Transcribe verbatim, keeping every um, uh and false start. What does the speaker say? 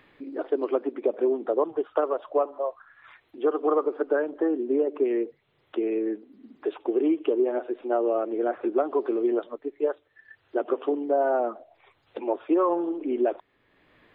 y hacemos la típica pregunta, ¿dónde estabas cuando? Yo recuerdo perfectamente el día que, que descubrí que habían asesinado a Miguel Ángel Blanco, que lo vi en las noticias, la profunda emoción y la